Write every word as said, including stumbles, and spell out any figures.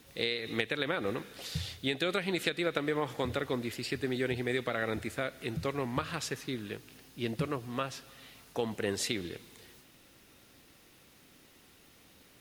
eh, meterle mano, ¿no? Y entre otras iniciativas también vamos a contar con diecisiete millones y medio para garantizar entornos más accesibles y entornos más comprensibles.